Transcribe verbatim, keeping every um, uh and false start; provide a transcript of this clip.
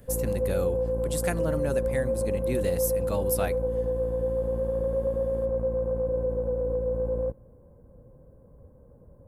asked him to go, but just kind of let him know that Perrin was going to do this, and Gull was like,